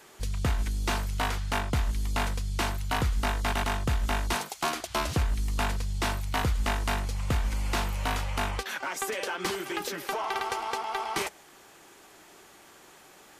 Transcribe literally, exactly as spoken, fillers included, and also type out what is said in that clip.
I said I'm moving too far.